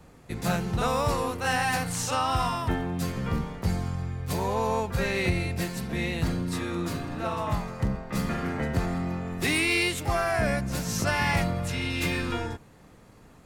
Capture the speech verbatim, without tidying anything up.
If I know that song, oh babe, it's been too long. These words are sang to you